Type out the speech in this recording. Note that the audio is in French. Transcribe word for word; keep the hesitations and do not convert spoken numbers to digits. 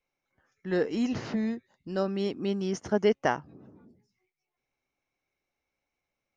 Le il fut nommé ministre d'État.